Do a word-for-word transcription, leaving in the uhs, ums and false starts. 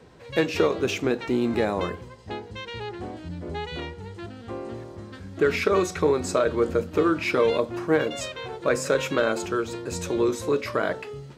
and show at the Schmidt-Dean Gallery. Their shows coincide with the third show of prints by such masters as Toulouse-Lautrec,